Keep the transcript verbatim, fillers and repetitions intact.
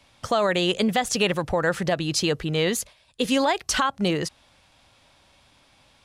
Clardy, investigative reporter for W T O P News. If you like top news,